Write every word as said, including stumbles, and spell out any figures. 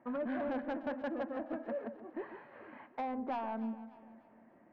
And um,